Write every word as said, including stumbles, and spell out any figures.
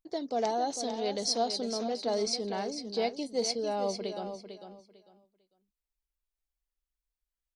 Esta temporada se regresó a su nombre tradicional, Yaquis de Ciudad Obregón.